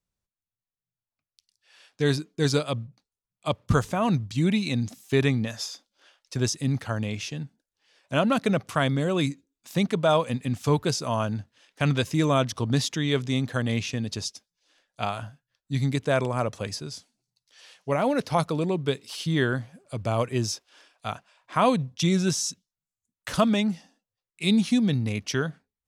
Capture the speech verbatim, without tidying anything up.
There's there's a, a a profound beauty in fittingness to this incarnation. And I'm not going to primarily think about and, and focus on kind of the theological mystery of the incarnation. It just, uh, you can get that a lot of places. What I want to talk a little bit here about is uh, how Jesus coming in human nature